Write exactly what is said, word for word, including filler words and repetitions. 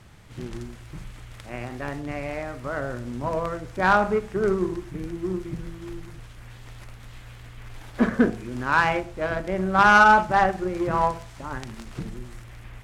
and I never more shall be true to you. United in love as we all time do.